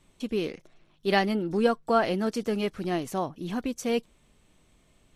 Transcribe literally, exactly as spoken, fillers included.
십이 일 이란은 무역과 에너지 등의 분야에서 이 협의체의